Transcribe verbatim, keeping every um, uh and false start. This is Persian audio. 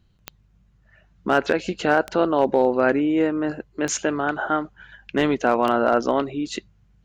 مدرکی که حتی ناباوری مثل من هم نمی تواند از آن هیچ